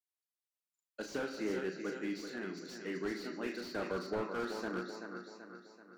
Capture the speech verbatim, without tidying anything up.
Associated with these tombs, a recently discovered worker cemetery.